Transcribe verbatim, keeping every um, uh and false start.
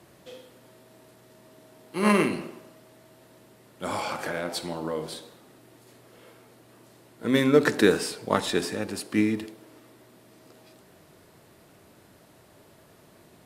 Mmm. Oh, I gotta add some more rows. I mean, look at this. Watch this. Add this bead.